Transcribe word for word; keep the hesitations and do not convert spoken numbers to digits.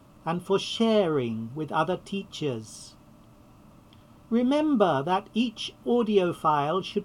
and for sharing with other teachers. Remember that each audio file should